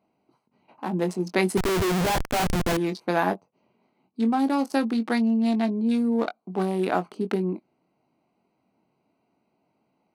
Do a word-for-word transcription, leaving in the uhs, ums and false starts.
And this is basically the exact process I use for that. You might also be bringing in a new way of keeping